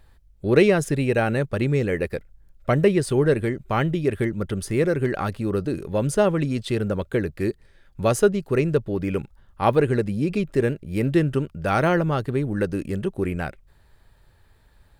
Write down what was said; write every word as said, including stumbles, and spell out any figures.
உரையாசிரியரான பரிமேலழகர் பண்டைய சோழர்கள் பாண்டியர்கள் மற்றும் சேரர்கள் ஆகியோரது வம்சாவளியைச் சேர்ந்த மக்களுக்கு வசதி குறைந்த போதிலும் அவர்களது ஈகைத்திறன் என்றென்றும் தாராளமாகவே உள்ளது என்று கூறினார்.